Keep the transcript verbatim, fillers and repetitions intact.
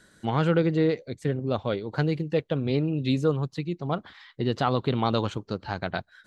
মহাসড়কে যে অ্যাক্সিডেন্ট গুলো হয় ওখানে কিন্তু একটা মেইন রিজন হচ্ছে কি তোমার এই যে চালকের মাদকাসক্ত থাকাটা।